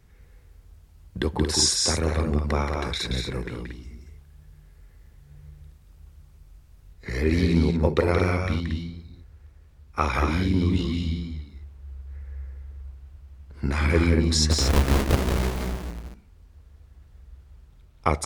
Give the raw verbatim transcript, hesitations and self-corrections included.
dokud staroba mu páteř nedrobí. Hlínu obrábí a hlínu jí, na hlínu se a